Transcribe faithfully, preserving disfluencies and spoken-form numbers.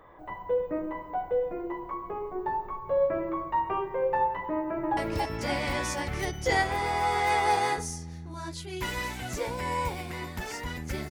I could dance, I could dance, watch me dance, dance.